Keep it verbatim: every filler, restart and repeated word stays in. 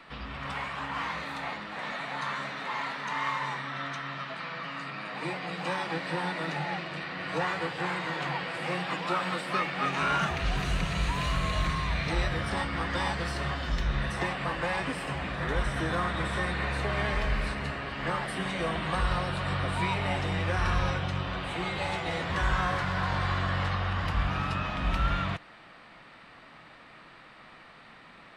Take my medicine, take my medicine, rested on your fingertips. Numb to your mouth, I'm feeling it out, feeling it now.